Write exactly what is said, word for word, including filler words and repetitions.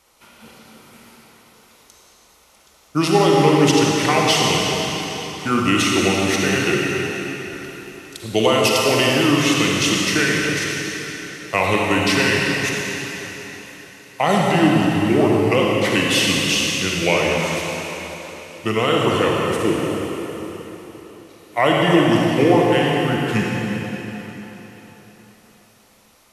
Here's what I've noticed in counseling. Hear this, you'll understand it. In the last twenty years, things have changed. How have they changed? I deal with more nutcases in life than I ever have before. I deal with more angry people